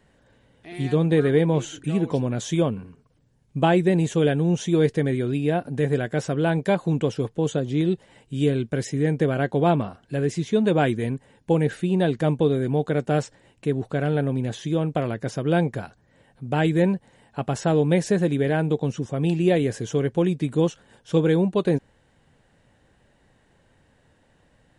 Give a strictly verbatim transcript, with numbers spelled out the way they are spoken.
y dónde debemos ir como nación. Biden hizo el anuncio este mediodía desde la Casa Blanca junto a su esposa Jill y el presidente Barack Obama. La decisión de Biden pone fin al campo de demócratas que buscarán la nominación para la Casa Blanca. Biden ha pasado meses deliberando con su familia y asesores políticos sobre un potencial